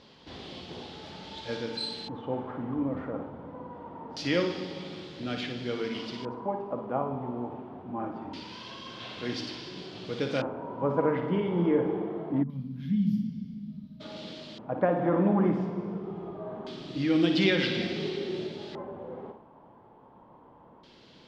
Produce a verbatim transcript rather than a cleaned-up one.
Этот кусок юноша сел, начал говорить, и Господь отдал его матери. То есть вот это возрождение ее жизни. Опять вернулись ее надежды.